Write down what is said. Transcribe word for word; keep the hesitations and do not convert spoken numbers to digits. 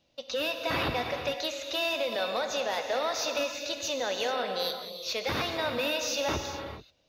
形態学的スケールの文字は動詞です。基地のように主題の名詞は